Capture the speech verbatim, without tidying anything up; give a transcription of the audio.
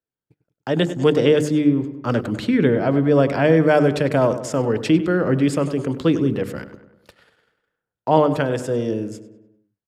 I just went to ASU on a computer, I would be like, I'd rather check out somewhere cheaper or do something completely different. All I'm trying to say is